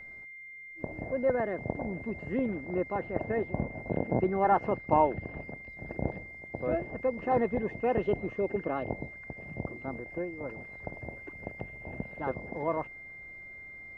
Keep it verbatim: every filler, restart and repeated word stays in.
Quando eu era um putozinho, meu pai já fez, tinha um araço de pau. Depois começaram a vir os ferros, a gente começou a comprar. Compramos depois, olha. Agora